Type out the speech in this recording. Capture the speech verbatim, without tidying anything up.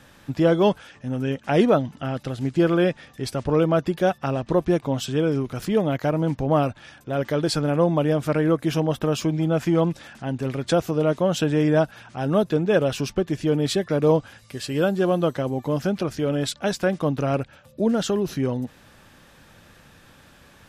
Santiago, en donde ahí van a transmitirle esta problemática a la propia consellera de Educación, a Carmen Pomar. La alcaldesa de Narón, Marián Ferreiro, quiso mostrar su indignación ante el rechazo de la consellera al no atender a sus peticiones y aclaró que seguirán llevando a cabo concentraciones hasta encontrar una solución.